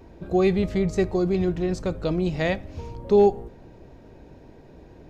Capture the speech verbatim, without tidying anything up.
कोई भी फीड से कोई भी न्यूट्रिएंट्स का कमी है तो